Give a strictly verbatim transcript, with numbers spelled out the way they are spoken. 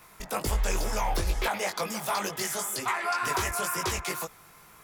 Putain de fauteuil roulant, de nique ta mère comme Ivar le désossé. Des vraies de société qu'il faut